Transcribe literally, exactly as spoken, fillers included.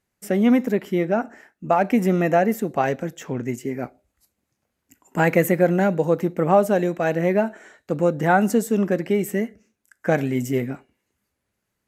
संयमित रखिएगा, बाकी जिम्मेदारी इस उपाय पर छोड़ दीजिएगा। उपाय कैसे करना है, बहुत ही प्रभावशाली उपाय रहेगा, तो बहुत ध्यान से सुन करके इसे कर लीजिएगा।